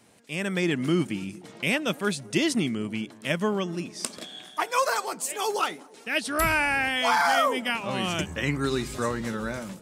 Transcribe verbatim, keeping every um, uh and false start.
animated movie and the first Disney movie ever released. I know that one, Snow White. That's right. Wow. Jamie got oh, one. He's angrily throwing it around.